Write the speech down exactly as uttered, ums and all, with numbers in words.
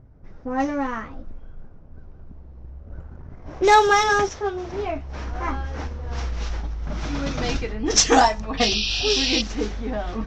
Wanna ride? No, my mom's coming here. Uh, no. You wouldn't make it in the driveway. We're gonna take you home.